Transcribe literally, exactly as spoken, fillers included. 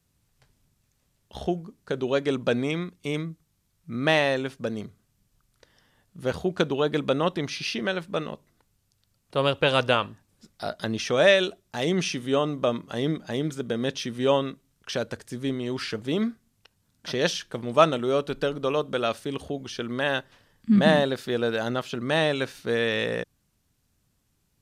חוג כדורגל בנים עם מאה אלף בנים. וחוג כדורגל בנות עם שישים אלף בנות. אתה אומר פר אדם. אני שואל, האם שוויון, האם, האם זה באמת שוויון כשהתקציבים יהיו שווים? כשיש כמובן עלויות יותר גדולות בלהפעיל חוג של מאה אלף ילד, ענף של מאה אלף